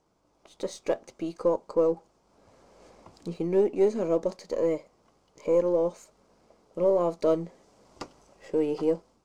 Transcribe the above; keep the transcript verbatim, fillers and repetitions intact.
just a stripped peacock quill. You can use a rubber to get the herl off. And all I've done, show you here,